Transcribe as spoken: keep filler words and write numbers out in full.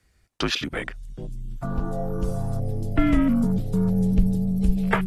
durch Lübeck.